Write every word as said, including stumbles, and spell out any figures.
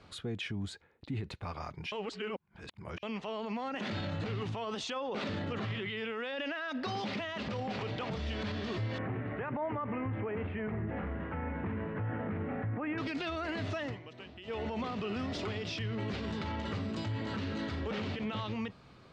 Suede Shoes, die Hitparaden. Ist mal one for the money, two for the show, three to get ready. Now go, cat, go, but don't you step on my blue suede shoes. Well, you can do anything but take me over my blue suede shoes. Well, you can knock me